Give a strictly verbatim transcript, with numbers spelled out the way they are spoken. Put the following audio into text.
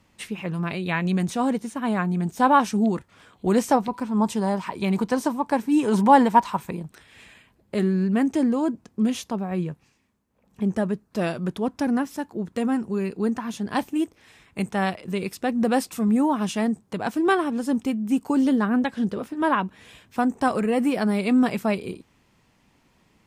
في حلو مع يعني من شهر تسعة، يعني من سبع شهور ولسه بفكر في الماتش ده. يعني كنت لسه بفكر فيه الاسبوع اللي فات حرفيا. المنتل لود مش طبيعيه. انت بت بتوتر نفسك وبتمن و... وانت عشان اثليت انت they expect the best from you عشان تبقى في الملعب، لازم تدي كل اللي عندك عشان تبقى في الملعب. فانت already انا يا اما if I